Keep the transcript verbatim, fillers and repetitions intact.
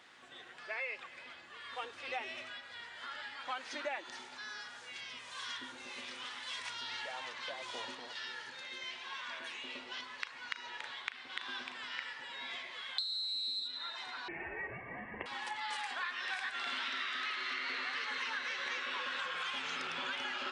Right. Confident. Confident.